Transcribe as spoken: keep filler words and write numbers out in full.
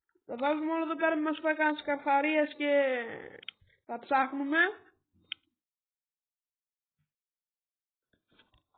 Θα βάζουμε όλα εδώ πέρα που μας έκανε τις καρχαρίες και θα ψάχνουμε.